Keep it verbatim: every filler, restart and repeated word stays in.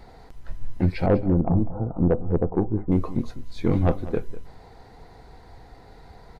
Entscheidenden Anteil an der pädagogischen Konzeption hatte der